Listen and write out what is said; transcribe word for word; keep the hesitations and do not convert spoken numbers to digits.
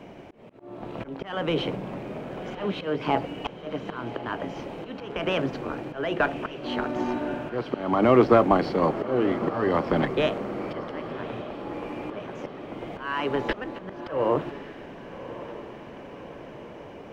From television. Some shows have better sounds than others. You take that M Squad. Well, they got great shots. Yes, ma'am. I noticed that myself. Very, very authentic. Yeah, just like mine. Yes. I was coming from the store.